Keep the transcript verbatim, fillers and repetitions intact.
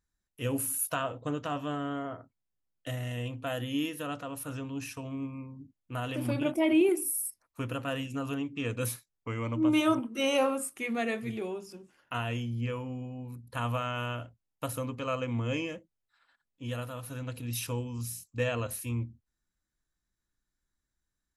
Eu, f- tá, quando eu tava, é, em Paris, ela tava fazendo um show em- na Você foi Alemanha. pra Paris? Fui pra Paris nas Olimpíadas. Foi o ano passado. Meu Deus, que maravilhoso. Aí eu tava passando pela Alemanha e ela tava fazendo aqueles shows dela, assim,